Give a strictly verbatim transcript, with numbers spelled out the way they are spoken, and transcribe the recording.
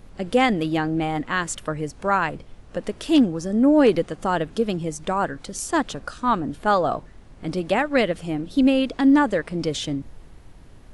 Again the young man asked for his bride, but the king was annoyed at the thought of giving his daughter to such a common fellow, and to get rid of him he made another condition.